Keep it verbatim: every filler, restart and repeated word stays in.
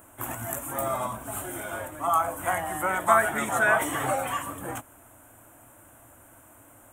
Right, thank you very much. Bye, Peter.